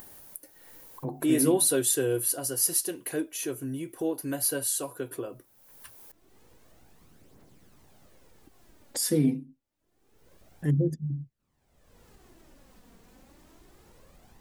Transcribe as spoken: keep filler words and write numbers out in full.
Okay. He is also serves as assistant coach of Newport Mesa Soccer Club. Sì, hai detto-